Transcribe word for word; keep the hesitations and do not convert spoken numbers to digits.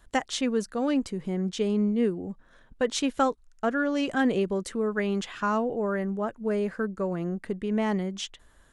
That she was going to him, Jane knew, but she felt utterly unable to arrange how or in what way her going could be managed.